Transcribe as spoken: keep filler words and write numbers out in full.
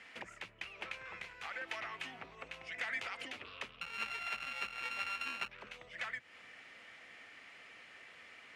I dey for down too. She carry tattoo. She carry.